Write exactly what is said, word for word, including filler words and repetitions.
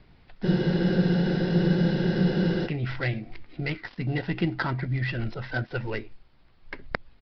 Any frame, make significant contributions offensively.